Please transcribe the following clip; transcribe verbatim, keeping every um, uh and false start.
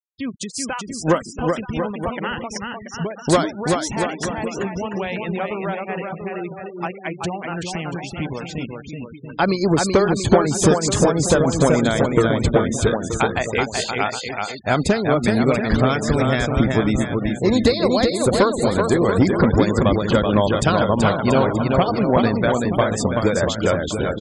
Dude, just stop right, right, people right, in the fucking eyes. But right, right, right, completely one way and the other way. I, I don't understand what these people are saying. I mean, it was third and twenty-six, twenty-seven, twenty-nine, third and twenty-six. I'm telling you what, man, you're going to constantly have people these. And Dana White's the first one to do it. He complains about the judging all the time. I'm like, you know, you probably want to invest in finding some good ass judges.